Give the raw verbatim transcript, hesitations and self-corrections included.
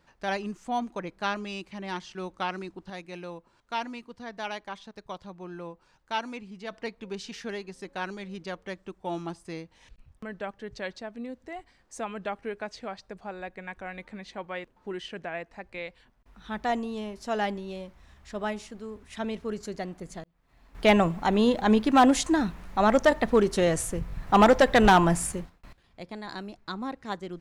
তারা ইনফর্ম করে কার মেয়ে এখানে আসলো, কার মেয়ে কোথায় গেল, কার মেয়ে কোথায় দাঁড়ায় কার সাথে কথা বললো, কার মেয়ের হিজাবটা একটু বেশি সরে গেছে, কার মেয়ের হিজাবটা একটু কম আছে। আমার ডক্টর চার্চ অ্যাভিনিউতে, সো আমার ডক্টরের কাছেও আসতে ভালো লাগে না, কারণ এখানে সবাই পুরুষরা দাঁড়ায় থাকে। হাঁটা নিয়ে, চলা নিয়ে সবাই শুধু স্বামীর পরিচয় জানতে চায়। কেন? আমি আমি কি মানুষ না? আমারও তো একটা পরিচয় আছে, আমারও তো একটা নাম আছে। এখানে আমি আমার কাজের